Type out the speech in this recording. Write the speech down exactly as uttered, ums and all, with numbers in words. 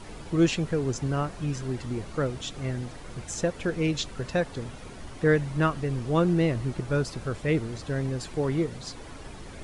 Grushenka was not easily to be approached, and, except her aged protector, there had not been one man who could boast of her favors during those four years.